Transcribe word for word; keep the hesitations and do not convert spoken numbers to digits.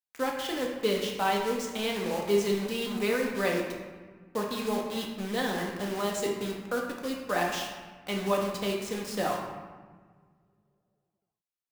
Destruction of fish by this animal is indeed very great, for he will eat none unless it be perfectly fresh and what he takes himself.